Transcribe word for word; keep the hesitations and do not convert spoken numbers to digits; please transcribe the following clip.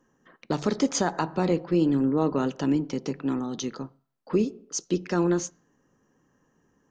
La fortezza appare qui in un luogo altamente tecnologico. Qui spicca una